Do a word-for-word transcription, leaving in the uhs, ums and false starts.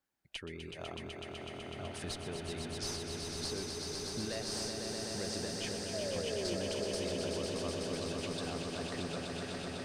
factory, um, office buildings, so less residential projects. And they talk to the other residential towns of Vancouver.